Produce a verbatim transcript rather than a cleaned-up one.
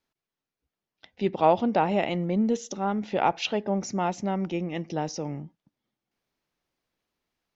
Wir brauchen daher einen Mindestrahmen für Abschreckungsmaßnahmen gegen Entlassungen.